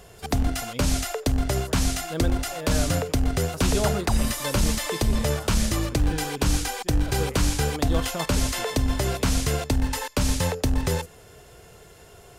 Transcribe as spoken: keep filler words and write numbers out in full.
Nej men, eh, alltså jag har ju tänkt väldigt mycket kring det här. Hur, alltså, men jag köper det.